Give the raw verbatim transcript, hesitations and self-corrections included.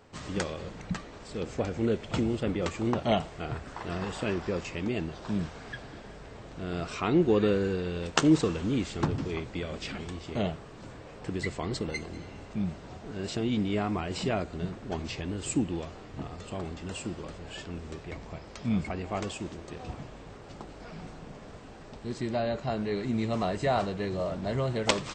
比较这傅海峰的进攻算比较凶的，啊啊，然后算比较全面的，嗯，呃，韩国的攻守能力相对会比较强一些，嗯，特别是防守的能力，嗯，呃，像印尼啊、马来西亚可能往前的速度啊，啊，抓网前的速度啊，相对会比较快，嗯，发接发的速度比较快。尤其大家看这个印尼和马来西亚的这个男双选手。